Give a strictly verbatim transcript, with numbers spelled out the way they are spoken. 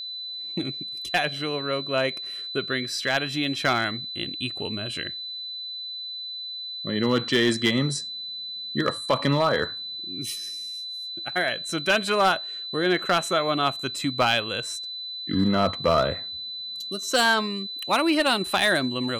Casual roguelike that brings strategy and charm in equal measure. Well, you know what, Jay's Games? You're a fucking liar. All right, so Dungelot, we're going to cross that one off the to buy list. Do not buy. Let's, um, why don't we hit on Fire Emblem real